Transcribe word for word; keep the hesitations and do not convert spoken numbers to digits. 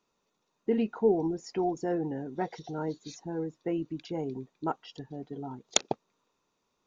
Billy Corn, the store's owner, recognizes her as Baby Jane, much to her delight.